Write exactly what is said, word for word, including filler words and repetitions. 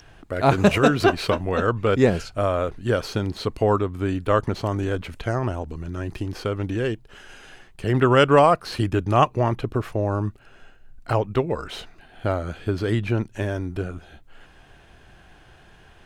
back in Jersey somewhere. But yes, uh, yes, in support of the Darkness on the Edge of Town album in nineteen seventy-eight. Came to Red Rocks. He did not want to perform outdoors. Uh, his agent and uh,